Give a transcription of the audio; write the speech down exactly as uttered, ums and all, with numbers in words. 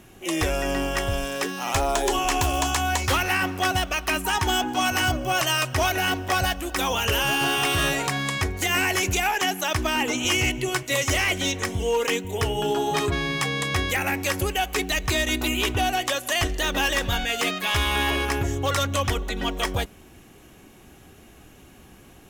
Pola pola bakasama pola pola pola pola tukawalai. Jali geona safari itute jaji dumuriko. Jala kesuda kita keriti idolo josenta bale mamejeka. Oloto moti moto kwa